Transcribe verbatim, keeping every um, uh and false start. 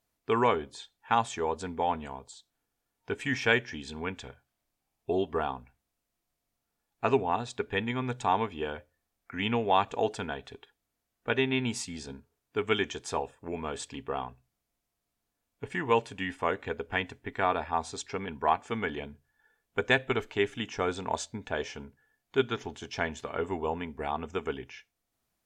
the roads, house yards and barnyards, the few shade trees in winter, all brown. Otherwise, depending on the time of year, green or white alternated, but in any season, the village itself wore mostly brown. A few well-to-do folk had the painter pick out a house's trim in bright vermilion, but that bit of carefully chosen ostentation did little to change the overwhelming brown of the village.